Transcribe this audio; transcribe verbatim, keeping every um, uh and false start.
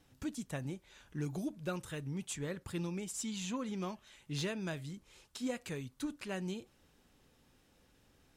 petite année, le groupe d'entraide mutuelle prénommé si joliment J'aime ma vie, qui accueille toute l'année